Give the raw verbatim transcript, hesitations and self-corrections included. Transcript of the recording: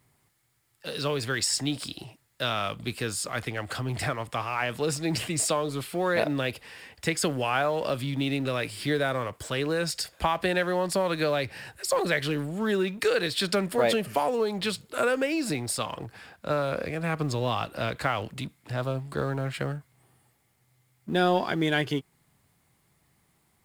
is always very sneaky. Uh, because I think I'm coming down off the high of listening to these songs before it. Yeah. And like, it takes a while of you needing to like hear that on a playlist, pop in every once in a while to go like, that song's actually really good. It's just unfortunately right. following just an amazing song. Uh, it happens a lot. Uh, Kyle, do you have a grower, not a shower? No, I mean, I can